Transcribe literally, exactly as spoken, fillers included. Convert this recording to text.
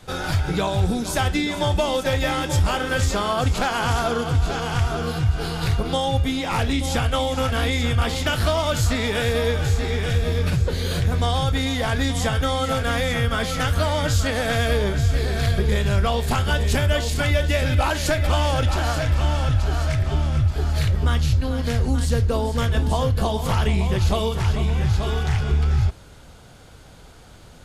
یا هوسدی ما بادهیت هر نشار کرد ما بی علی جنان و نعیمش نخواشیه ما بی علی جنان و نعیمش نخواشیه بگن را فقط کرشمه دل بر شکار کرد مجنون اوز دامن پاک آفریده شد